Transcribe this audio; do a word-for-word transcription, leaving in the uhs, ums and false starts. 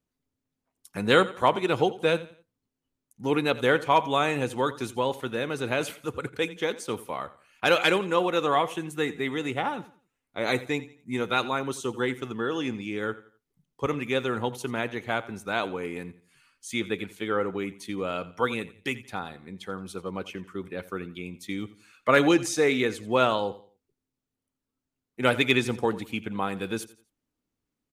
And they're probably going to hope that loading up their top line has worked as well for them as it has for the Winnipeg Jets so far. I don't I don't know what other options they, they really have. I, I think, you know, that line was so great for them early in the year. Put them together and hope some magic happens that way and see if they can figure out a way to uh, bring it big time in terms of a much improved effort in game two. But I would say as well, you know, I think it is important to keep in mind that this